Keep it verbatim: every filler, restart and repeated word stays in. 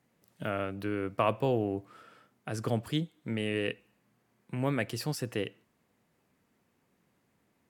euh, de, par rapport au, à ce Grand Prix. Mais moi, ma question, c'était